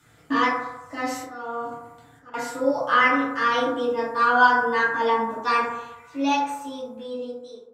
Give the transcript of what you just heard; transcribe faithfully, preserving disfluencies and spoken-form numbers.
At kaso, kasuan ay tinatawag na kalambutan, flexibility.